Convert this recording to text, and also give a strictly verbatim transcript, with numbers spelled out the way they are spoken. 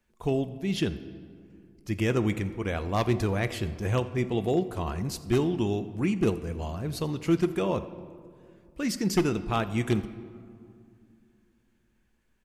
called Vision. Together we can put our love into action to help people of all kinds build or rebuild their lives on the truth of God. Please consider the part you can